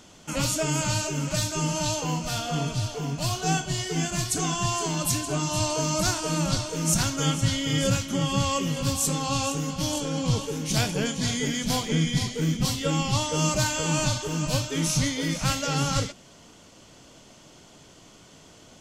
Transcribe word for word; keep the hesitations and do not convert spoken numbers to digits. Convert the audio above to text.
بزن به نامم عالمی تازی دارد زن امیر کل سال بود شه بیمایی یارم خودشی علر